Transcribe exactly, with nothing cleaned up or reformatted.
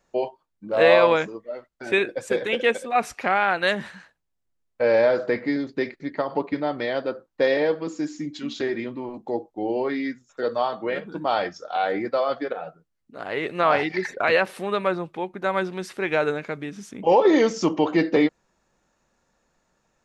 Pô, É, ué. nossa, vai- Você tem que se lascar, né? é, tem que, tem que ficar um pouquinho na merda até você sentir o cheirinho do cocô e você não aguento mais. Aí dá uma virada. Aí, não, aí, eles- aí afunda mais um pouco e dá mais uma esfregada na cabeça, assim. Ou isso, porque tem